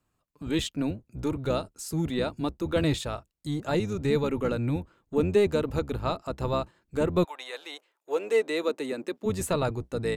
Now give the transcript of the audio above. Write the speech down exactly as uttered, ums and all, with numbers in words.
ವಿಷ್ಣು, ದುರ್ಗಾ, ಸೂರ್ಯ ಮತ್ತು ಗಣೇಶ ಈ ಐದು ದೇವರುಗಳನ್ನು ಒಂದೇ ಗರ್ಭಗೃಹ ಅಥವಾ ಗರ್ಭಗುಡಿಯಲ್ಲಿ ಒಂದೇ ದೇವತೆಯಂತೆ ಪೂಜಿಸಲಾಗುತ್ತದೆ.